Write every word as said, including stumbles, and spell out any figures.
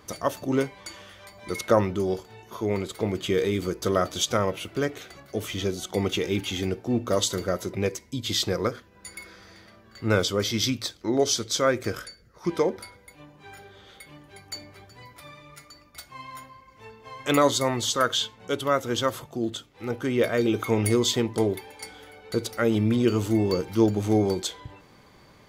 te afkoelen. Dat kan door gewoon het kommetje even te laten staan op zijn plek. Of je zet het kommetje eventjes in de koelkast, dan gaat het net ietsje sneller. Nou, zoals je ziet lost het suiker goed op. En als dan straks het water is afgekoeld, dan kun je eigenlijk gewoon heel simpel het aan je mieren voeren door bijvoorbeeld